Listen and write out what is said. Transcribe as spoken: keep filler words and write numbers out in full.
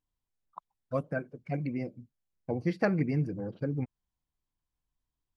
هو التل- التلج بين، هو مفيش تلج بينزل، هو التلج